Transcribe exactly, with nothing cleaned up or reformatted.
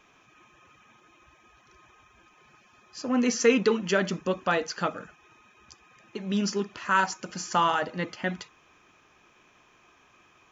So when they say don't judge a book by its cover, it means look past the facade and attempt